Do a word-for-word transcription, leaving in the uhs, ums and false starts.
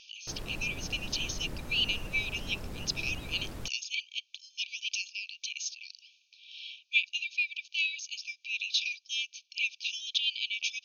used to me that it was going to taste like green and weird and like greens powder, and it doesn't. It literally does not taste at all. My other favorite of theirs is their beauty chocolate. They have collagen and nutrition.